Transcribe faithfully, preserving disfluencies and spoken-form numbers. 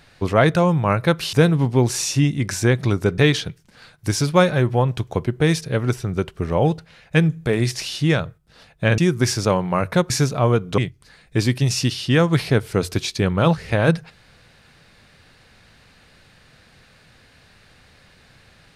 We'll write our markup, then we will see exactly the notation. This is why I want to copy paste everything that we wrote and paste here. And see, this is our markup, this is our .d. As you can see here, we have first H T M L head,